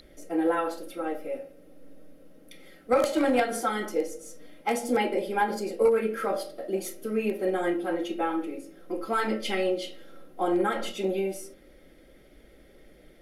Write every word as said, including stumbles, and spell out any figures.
and allow us to thrive here. Rockstrom and the other scientists estimate that humanity's already crossed at least three of the nine planetary boundaries on climate change, on nitrogen use,